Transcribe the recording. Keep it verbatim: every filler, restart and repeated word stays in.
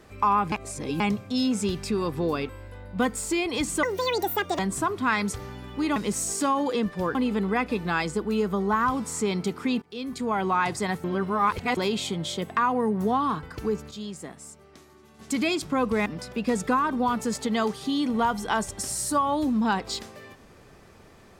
obvious and easy to avoid. But sin is so very deceptive, and sometimes we don't is so important. We don't even recognize that we have allowed sin to creep into our lives and a relationship, our walk with Jesus. Today's program, because God wants us to know He loves us so much.